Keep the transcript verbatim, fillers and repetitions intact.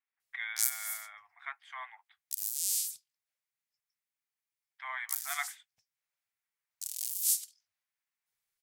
ما خدتش ولا نقطة. طيب اسألك